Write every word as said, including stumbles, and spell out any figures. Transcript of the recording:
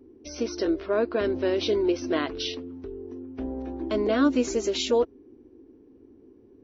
System program version mismatch. And now this is a short